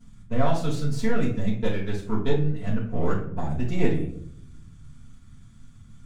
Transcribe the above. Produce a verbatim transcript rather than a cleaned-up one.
They also sincerely think that it is forbidden and abhorred by the deity.